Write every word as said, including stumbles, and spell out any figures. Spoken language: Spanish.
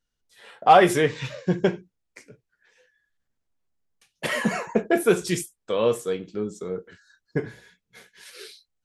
Ay, sí. Eso es chistoso incluso.